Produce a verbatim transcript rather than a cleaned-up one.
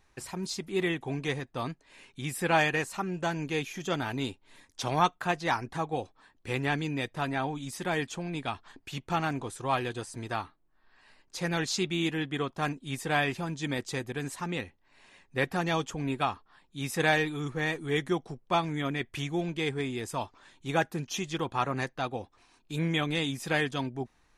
삼십일 일 공개했던 이스라엘의 삼 단계 휴전안이 정확하지 않다고 베냐민 네타냐후 이스라엘 총리가 비판한 것으로 알려졌습니다. 채널 십이 일을 비롯한 이스라엘 현지 매체들은 삼 일 네타냐후 총리가 이스라엘 의회 외교국방위원회 비공개 회의에서 이 같은 취지로 발언했다고 익명의 이스라엘 정부